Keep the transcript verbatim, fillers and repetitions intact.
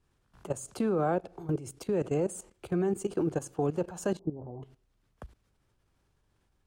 Der Steward und die Stewardess kümmern sich um das Wohl der Passagiere.